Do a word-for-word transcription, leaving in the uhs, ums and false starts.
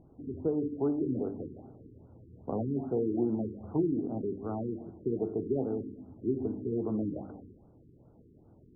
to say free and worship. Well, when we say we must truly enter Christ so that together we can serve Him in God.